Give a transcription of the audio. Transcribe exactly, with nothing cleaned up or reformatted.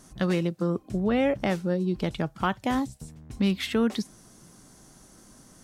Available wherever you get your podcasts. Make sure to